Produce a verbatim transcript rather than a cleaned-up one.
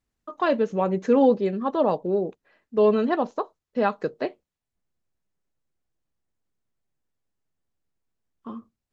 학과에 비해서 많이 들어오긴 하더라고. 너는 해봤어? 대학교 때? 아,